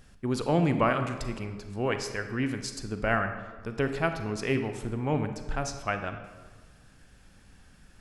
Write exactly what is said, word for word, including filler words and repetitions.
It was only by undertaking to voice their grievance to the Baron that their captain was able for the moment to pacify them.